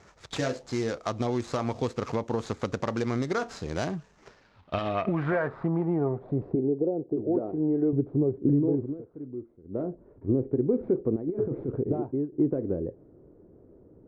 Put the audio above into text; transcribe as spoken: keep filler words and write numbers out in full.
в части одного из самых острых вопросов, это проблема миграции, да? А... Уже ассимилировавшиеся иммигранты да. очень не любят вновь прибывших. Вновь прибывших, да? Вновь прибывших, понаехавших да. и, и, и так далее.